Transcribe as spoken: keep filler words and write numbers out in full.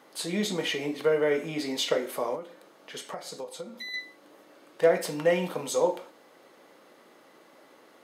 To use the machine, it's very, very easy and straightforward. Just press the button, the item name comes up,